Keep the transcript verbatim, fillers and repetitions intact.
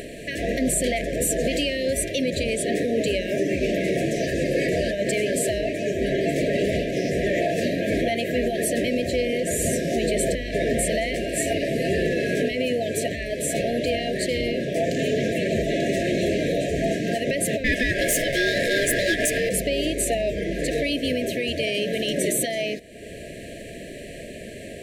and select videos, images and audio by doing so. Then if we want some images, we just tap and select. Maybe we want to add some audio too. Now the best part about this hobby is the export speed, so to preview in three D we need to save